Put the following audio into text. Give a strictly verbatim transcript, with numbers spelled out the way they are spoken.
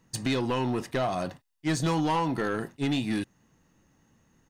be alone with God, he is no longer any use.